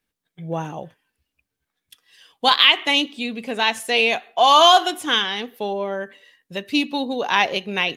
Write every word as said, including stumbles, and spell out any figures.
Wow. Well, I thank you because I say it all the time for the people who I ignite